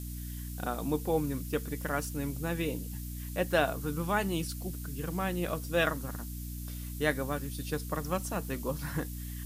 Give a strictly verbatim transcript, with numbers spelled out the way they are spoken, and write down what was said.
Мы помним те прекрасные мгновения. Это выбивание из Кубка Германии от Вердера. Я говорю сейчас про двадцатый год.